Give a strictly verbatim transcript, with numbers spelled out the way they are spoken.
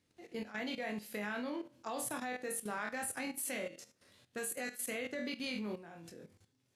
in einiger Entfernung außerhalb des Lagers ein Zelt, das er Zelt der Begegnung nannte.